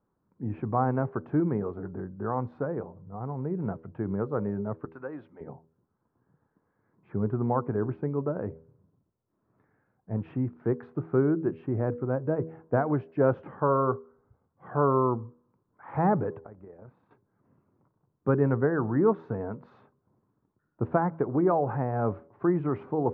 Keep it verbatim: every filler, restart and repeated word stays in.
you should buy enough for two meals. They're, they're, they're on sale. No, I don't need enough for two meals. I need enough for today's meal. She went to the market every single day. And she fixed the food that she had for that day. That was just her, her habit, I guess. But in a very real sense, the fact that we all have freezers full of